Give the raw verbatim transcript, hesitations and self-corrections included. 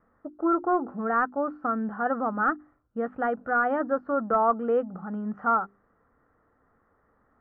कुकुरको घुँडाको सन्दर्भमा यसलाई प्रायजसो डग लेग भनिन्छ।